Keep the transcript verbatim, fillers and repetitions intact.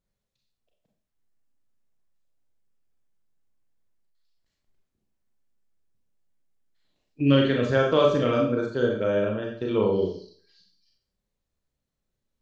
No, y que no sea todas, sino las mujeres que verdaderamente lo,